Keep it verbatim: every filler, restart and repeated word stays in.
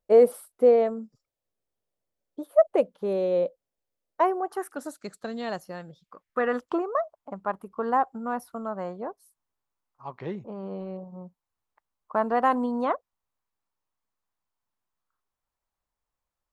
Este, fíjate que hay muchas cosas que extraño de la Ciudad de México, pero el clima en particular no es uno de ellos. Ah, okey. Eh, cuando era niña,